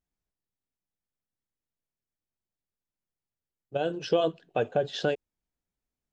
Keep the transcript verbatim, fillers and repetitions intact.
Ben şu an bak kaç yaşına